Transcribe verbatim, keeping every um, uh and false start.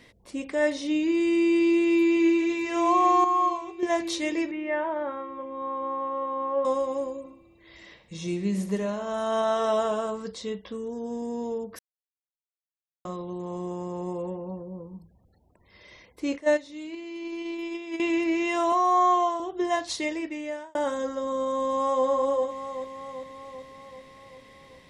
Ti kaži oblačili bijalo, živi zdrav će tuk stalo. Ti kaži oblačili bijalo,